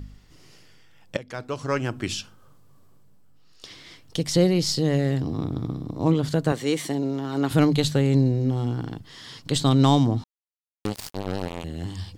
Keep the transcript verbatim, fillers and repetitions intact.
Εκατό χρόνια πίσω. Και ξέρεις, ε, όλα αυτά τα δήθεν, αναφέρομαι και, στο, και στον νόμο, ε,